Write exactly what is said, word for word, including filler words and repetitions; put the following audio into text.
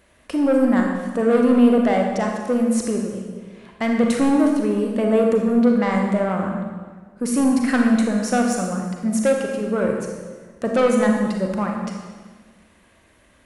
Kindling enough, the lady made a bed deftly and speedily, and between the three they laid the wounded man thereon, who seemed coming to himself somewhat, and spake a few words, but those nothing to the point.